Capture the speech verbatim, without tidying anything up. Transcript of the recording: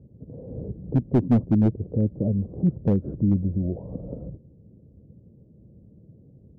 gibt es noch die Möglichkeit zu einem Fußballspielbesuch.